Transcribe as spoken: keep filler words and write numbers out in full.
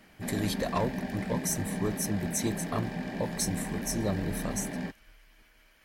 Die Gerichte Aug und Ochsenfurt sind Bezirksamt Ochsenfurt zusammengefasst.